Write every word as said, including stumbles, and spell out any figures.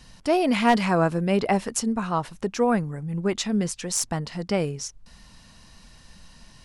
Dane had, however, made efforts in behalf of the drawing-room in which her mistress spent her days.